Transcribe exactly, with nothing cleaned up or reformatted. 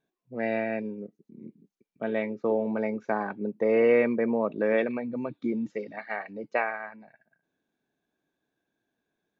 แม่น แมลงสงแมลงสาบมันเต็มไปหมดเลย แล้วมันก็มากินเศษอาหารในจานอะ